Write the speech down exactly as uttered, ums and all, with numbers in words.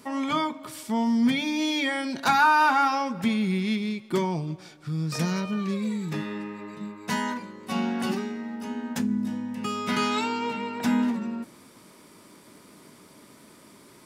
Look for me and I'll be gone, 'cause I believe